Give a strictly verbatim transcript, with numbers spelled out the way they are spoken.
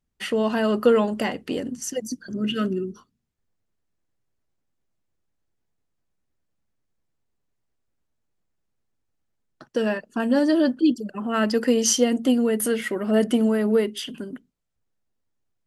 说，还有各种改编，所以基本都知道尼罗河。对，反正就是地点的话，就可以先定位字数，然后再定位位置那种。